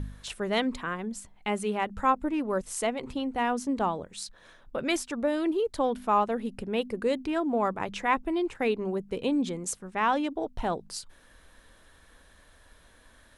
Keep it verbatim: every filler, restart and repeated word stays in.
for them times, as he had property worth seventeen thousand dollars. But Mister Boone, he told father he could make a good deal more by trappin' and tradin' with the Injuns for valuable pelts.